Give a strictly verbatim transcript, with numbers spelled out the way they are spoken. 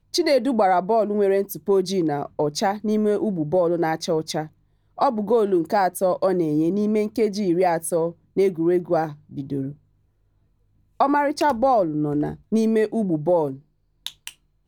Chinedu gbara bọọlụ nwere ntụpọ ojii na ọcha n'ime ụgbụ bọọlụ na-acha ọcha. Ọ bụ goolu nke atọ ọ na-enye n'ime nkeji iri atọ n'egwuregwu a bidoro. Ọmarịcha bọọlụ nọ n'ime ụgbụ bọọlụ.